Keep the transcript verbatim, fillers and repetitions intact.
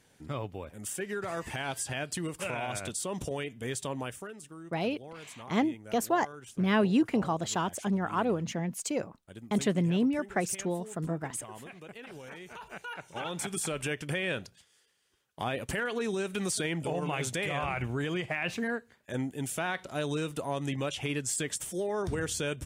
Oh, boy. And figured our paths had to have crossed at some point based on my friend's group. Right? And, and guess what? Large, now you can call the shots on your auto insurance, too. Enter the Name Your Price tool from Progressive. Common, but anyway, on to the subject at hand. I apparently lived in the same dorm oh as Dan. Oh, my God. Really, Hashinger? And, in fact, I lived on the much-hated sixth floor where said